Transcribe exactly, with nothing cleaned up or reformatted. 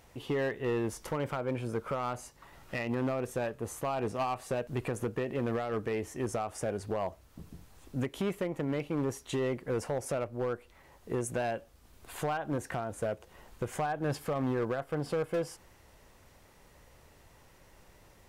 here is twenty-five inches across, and you'll notice that the slide is offset because the bit in the router base is offset as well. The key thing to making this jig, or this whole setup, work is that flatness concept. The flatness from your reference surface